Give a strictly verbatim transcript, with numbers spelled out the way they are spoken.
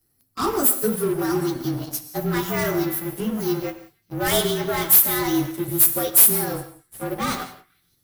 almost overwhelming image of my heroine from Dreamlander riding a black stallion through this white snow for the battle.